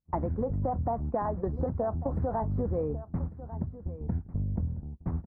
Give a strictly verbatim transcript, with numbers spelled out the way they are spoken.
Avec l'expert Pascal de sept heures pour se rassurer.